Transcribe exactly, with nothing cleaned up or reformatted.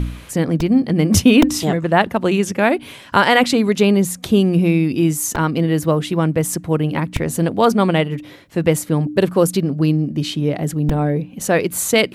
accidentally didn't and then did. Yep. Remember that a couple of years ago. Uh, and actually Regina King, who is um, in it as well, she won Best Supporting Actress and it was nominated for Best Film, but of course didn't win this year, as we know. So it's set